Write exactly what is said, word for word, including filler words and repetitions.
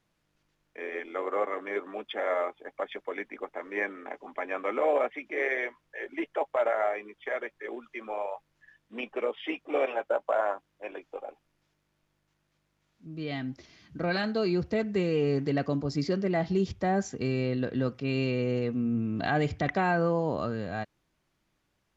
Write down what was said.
eh, logró reunir muchos espacios políticos también acompañándolo, así que eh, listos para iniciar este último microciclo en la etapa electoral. Bien. Rolando, y usted de, de la composición de las listas, eh, lo, lo que mm, ha destacado eh,